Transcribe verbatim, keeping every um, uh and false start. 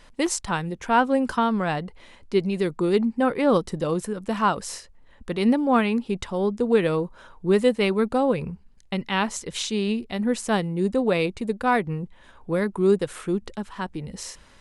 This time the traveling comrade did neither good nor ill to those of the house, but in the morning he told the widow whither they were going, and asked if she and her son knew the way to the garden where grew the fruit of happiness.